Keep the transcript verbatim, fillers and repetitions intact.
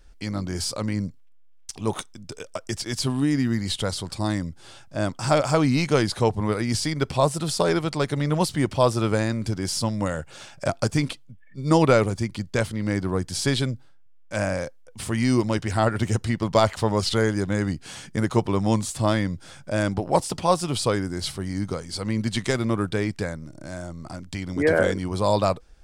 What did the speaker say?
in on this. I mean, look, it's it's a really, really stressful time. Um, how how are you guys coping with it? Are you seeing the positive side of it? Like, I mean, there must be a positive end to this somewhere. Uh, I think, no doubt, I think you definitely made the right decision. Uh, for you, it might be harder to get people back from Australia maybe in a couple of months' time. Um, but what's the positive side of this for you guys? I mean, did you get another date then? Um, and dealing with yeah. the venue, was all that